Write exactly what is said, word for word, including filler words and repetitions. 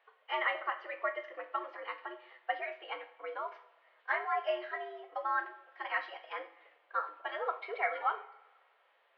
And I forgot to record this because my phone was starting to act funny, but here's the end result. I'm like a honey blonde, kind of ashy at the end, um, but it doesn't look too terribly blonde.